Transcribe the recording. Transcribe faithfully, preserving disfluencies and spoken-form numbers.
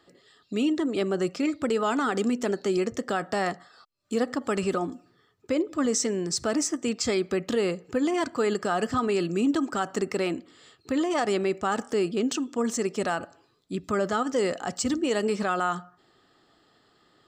மீண்டும் எமது கீழ்ப்படிவான அடிமைத்தனத்தை எடுத்துக்காட்ட இறக்கப்படுகிறோம். பெண் போலீஸின் ஸ்பரிச தீட்சை பெற்று பிள்ளையார் கோயிலுக்கு அருகாமையில் மீண்டும் காத்திருக்கிறேன். பிள்ளையார் எம்மை பார்த்து என்றும் போல் சிரிக்கிறார். இப்பொழுதாவது அச்சிறுமி இறங்குகிறாளா?